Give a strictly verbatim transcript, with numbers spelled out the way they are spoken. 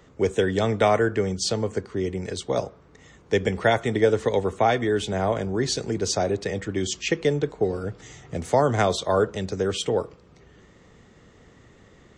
with their young daughter doing some of the creating as well. They've been crafting together for over five years now and recently decided to introduce chicken decor and farmhouse art into their store.